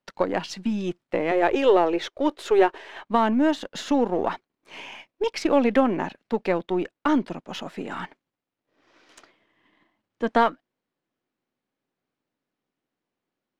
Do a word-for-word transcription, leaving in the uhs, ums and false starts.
matkoja, sviittejä ja illalliskutsuja, vaan myös surua. Miksi Olli Donner tukeutui antroposofiaan? Tota,